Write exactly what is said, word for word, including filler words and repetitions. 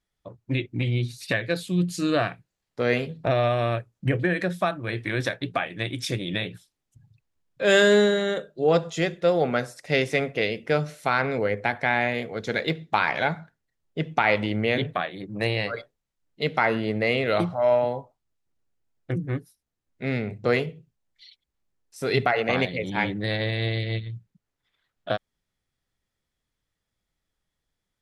你你想一个数字啊，对，呃，有没有一个范围？比如讲一百以内、一千以内？嗯，我觉得我们可以先给一个范围，大概我觉得一百了，一百里面，一百以内，对，一百以内，然一后嗯哼，嗯，对，是一一百以内，你百以可以猜。内。